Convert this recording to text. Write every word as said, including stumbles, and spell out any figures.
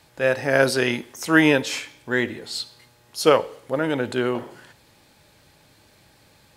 that has a three inch radius. So what I'm going to do